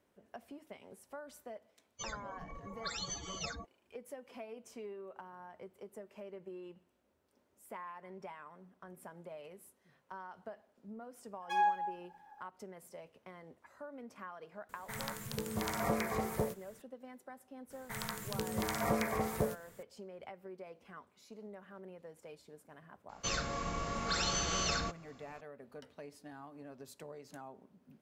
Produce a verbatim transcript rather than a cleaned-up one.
A few things. First, that uh, that it's okay to uh, it, it's okay to be sad and down on some days, uh, but most of all, you want to be optimistic. And her mentality, her outlook, diagnosed with advanced breast cancer, was that she made every day count. She didn't know how many of those days she was going to have left. You and your dad are at a good place now. You know, the story's now